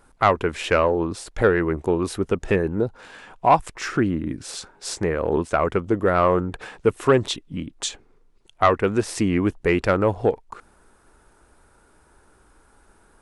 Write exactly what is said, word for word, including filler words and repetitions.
out of shells, periwinkles with a pin, off trees, snails out of the ground, the French eat, out of the sea with bait on a hook.